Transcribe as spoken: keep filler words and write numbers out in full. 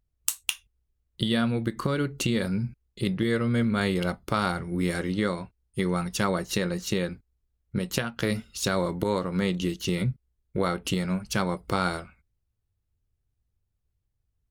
Yamo bene kodo tyen I dwiro me mail apar wi aryo I wang cawa acel acel me cakke cawa aboro me dyeceng wa otieno cawa apar.